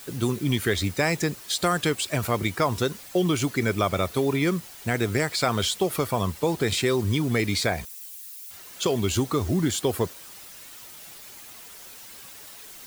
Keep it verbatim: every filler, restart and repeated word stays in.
doen universiteiten, start-ups en fabrikanten onderzoek in het laboratorium naar de werkzame stoffen van een potentieel nieuw medicijn. Ze onderzoeken hoe de stoffen